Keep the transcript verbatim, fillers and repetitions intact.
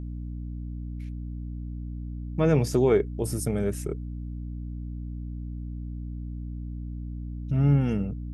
まあでもすごいおすすめです。うん。